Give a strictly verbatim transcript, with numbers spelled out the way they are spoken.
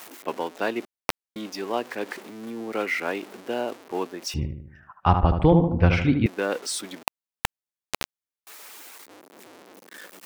Поболтали дела, как не урожай, да подати. А потом дошли и до судьбы.